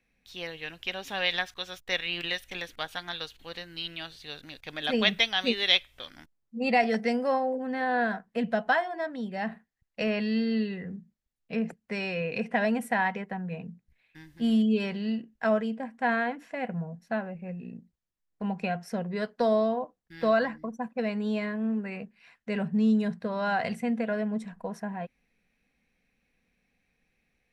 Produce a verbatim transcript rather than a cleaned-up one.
quiero, yo no quiero saber las cosas terribles que les pasan a los pobres niños, Dios mío, que me la Sí, cuenten a mí sí. directo, ¿no? Mira, yo tengo una, el papá de una amiga, él, este, estaba en esa área también. Ujú. Y él ahorita está enfermo, ¿sabes? Él como que absorbió todo, todas las Ujú. cosas que venían de, de los niños, toda, él se enteró de muchas cosas ahí.